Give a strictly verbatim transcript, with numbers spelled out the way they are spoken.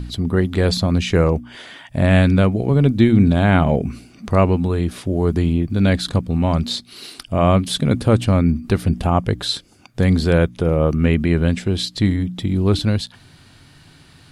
some great guests on the show. And uh, what we're going to do now, probably for the, the next couple of months, uh, I'm just going to touch on different topics, things that uh, may be of interest to, to you listeners.